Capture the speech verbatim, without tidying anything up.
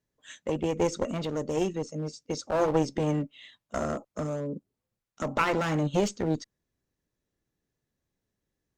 They did this with Angela Davis, and it's, it's always been uh, uh, a byline in history.